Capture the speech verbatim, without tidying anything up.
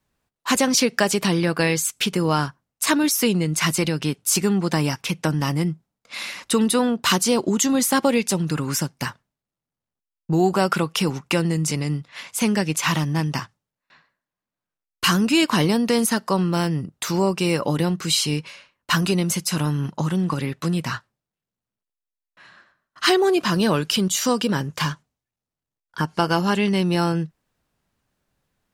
화장실까지 달려갈 스피드와 참을 수 있는 자제력이 지금보다 약했던 나는 종종 바지에 오줌을 싸버릴 정도로 웃었다. 뭐가 그렇게 웃겼는지는 생각이 잘 안 난다. 방귀에 관련된 사건만 두어 개의 어렴풋이 방귀 냄새처럼 어른거릴 뿐이다. 할머니 방에 얽힌 추억이 많다. 아빠가 화를 내면